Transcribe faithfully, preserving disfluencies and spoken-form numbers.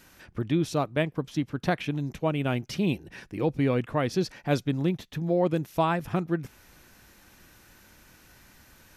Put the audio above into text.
Purdue sought bankruptcy protection in twenty nineteen. The opioid crisis has been linked to more than five hundred